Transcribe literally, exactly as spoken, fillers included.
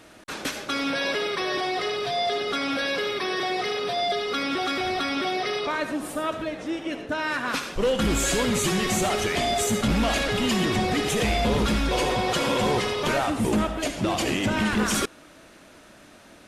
Faz um sample de guitarra. Produções e mixagens Marquinho D J. Oh, oh, oh, bravo. Faz um sample de guitarra.